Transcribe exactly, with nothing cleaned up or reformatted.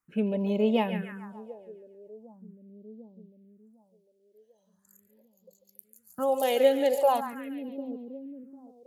พิมพ์วันนี้หรือยังรู้ไหมเรื่องนั้นกลาย